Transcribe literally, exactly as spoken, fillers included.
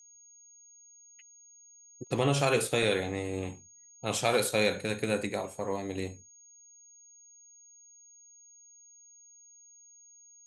طب انا شعري قصير يعني، انا شعري قصير كده كده هتيجي على الفرو، اعمل ايه؟